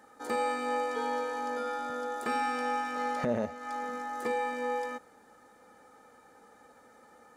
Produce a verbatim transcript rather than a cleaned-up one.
Hehe.